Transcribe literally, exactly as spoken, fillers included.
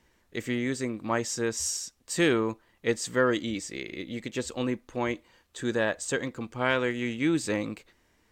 If you're using MySys two, it's very easy. You could just only point to that certain compiler you're using